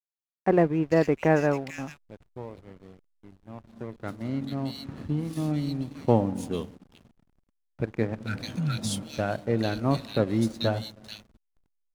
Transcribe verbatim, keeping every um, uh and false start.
a la vida de cada uno. Percorrere il nostro cammino fino in fondo, perché la sua vita è la nostra vita